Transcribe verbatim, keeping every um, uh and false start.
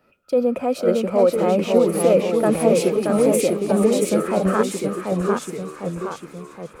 战争开始的时候，我才十五岁，刚开始非常危险，当时十分害怕，十分害怕，十分害怕。